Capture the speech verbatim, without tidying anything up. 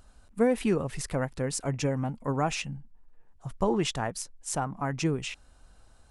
Very few of his characters are German or Russian. Of Polish types, some are Jewish.